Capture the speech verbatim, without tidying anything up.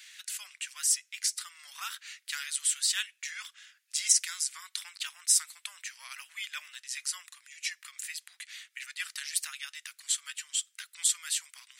plateforme, tu vois, c'est extrêmement rare qu'un réseau social dure dix, quinze, vingt, trente, quarante, cinquante ans, tu vois. Alors oui, là on a des exemples comme YouTube, comme Facebook, mais je veux dire, t'as juste à regarder ta consommation, ta consommation pardon,